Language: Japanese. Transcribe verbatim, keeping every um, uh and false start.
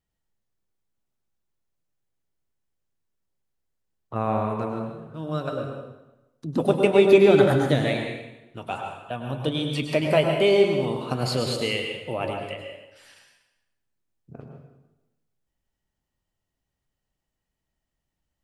ああ、多分、もうなんか、どこでも行けるような感じではないのか。だから本当に実家に帰って、もう話をして終わりみたいな。